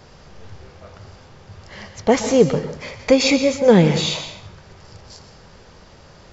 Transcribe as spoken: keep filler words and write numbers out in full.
Спасибо, ты еще не знаешь.